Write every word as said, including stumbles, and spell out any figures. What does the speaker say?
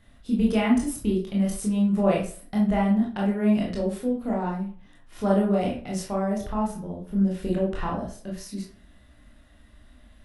He began to speak in a singing voice, and then, uttering a doleful cry, fled away as far as possible from the fatal palace of Sus.